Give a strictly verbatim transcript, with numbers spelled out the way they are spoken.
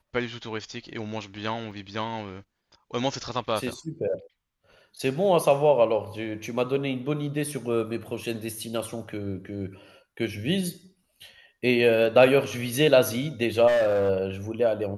pas du tout touristique, et on mange bien, on vit bien. euh. Honnêtement, c'est très sympa à C'est faire. super. C'est bon à savoir alors. Tu, tu m'as donné une bonne idée sur euh, mes prochaines destinations que, que, que je vise. Et euh, d'ailleurs, je visais l'Asie. Déjà, euh, je voulais aller en